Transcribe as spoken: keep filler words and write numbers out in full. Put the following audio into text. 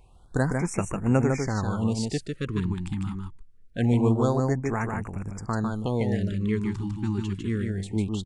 But after supper, another shower and a stiff headwind came up, and we were well bit draggled by the time Thorley and I neared the little village of Erie was reached.